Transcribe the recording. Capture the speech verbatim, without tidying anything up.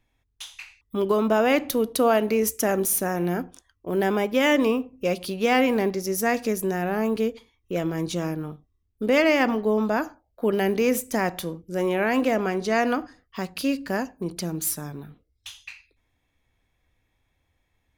Mgomba wetu hutoa ndizi tamu sana. Una majani ya kijani na ndizi zake zina rangi ya manjano. Mbele ya mgomba kuna ndizi tatu zenye rangi ya manjano. Hakika ni tamu sana.